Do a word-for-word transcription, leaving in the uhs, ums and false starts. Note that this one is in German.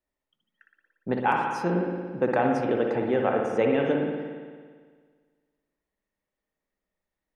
Mit achtzehn begann sie ihre Karriere als Sängerin.